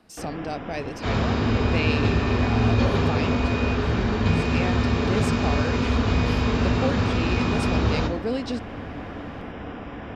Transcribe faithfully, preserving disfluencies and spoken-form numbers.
summed up by the title. They uh, find and discard the port key in this one thing. We're really just